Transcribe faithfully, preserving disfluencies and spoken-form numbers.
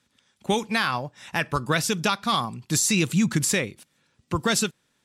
Quote now at Progressive dot com to see if you could save. Progressive